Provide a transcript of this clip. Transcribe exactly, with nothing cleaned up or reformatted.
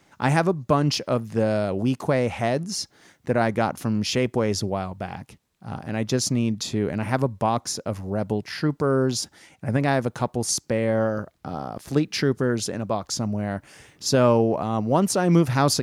I have a bunch of the Weequay heads that I got from Shapeways a while back. Uh, and I just need to, and I have a box of Rebel Troopers. And I think I have a couple spare uh, Fleet Troopers in a box somewhere. So um, once I move house